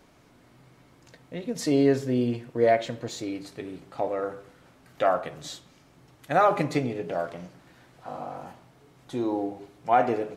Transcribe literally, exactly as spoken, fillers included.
And you can see as the reaction proceeds, the color darkens. And that'll continue to darken uh, to, well, I did it